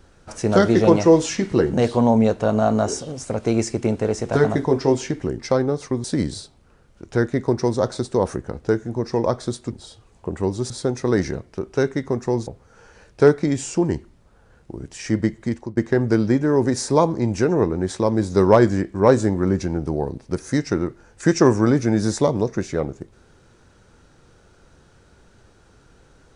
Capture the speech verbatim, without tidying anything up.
Turkey controls ship lanes. На економията, на, на стратегическите интереси. Turkey controls ship lanes. China through the seas. Turkey controls access to Africa. Turkey controls access to controls Central Asia. Turkey controls. Turkey is Sunni. She be, it became the leader of Islam in general, and Islam is the ri rising religion in the world. The future, the future of religion is Islam, not Christianity.